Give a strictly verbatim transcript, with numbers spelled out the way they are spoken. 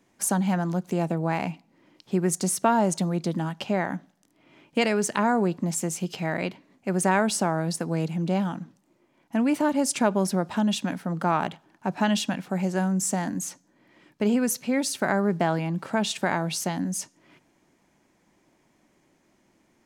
on him and looked the other way. He was despised, and we did not care. Yet it was our weaknesses he carried. It was our sorrows that weighed him down. And we thought his troubles were a punishment from God, a punishment for his own sins. But he was pierced for our rebellion, crushed for our sins.